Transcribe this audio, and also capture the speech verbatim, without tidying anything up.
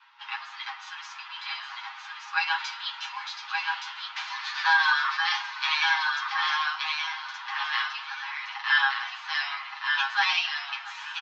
I was in an episode of Scooby-Doo, an episode where I got to meet George, where I got to meet um, and, um, and, um, and, um, and so, um, it's like, it's,